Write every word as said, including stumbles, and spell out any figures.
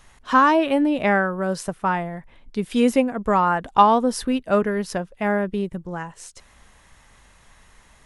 High in the air rose the fire, diffusing abroad all the sweet odors of Araby the blessed.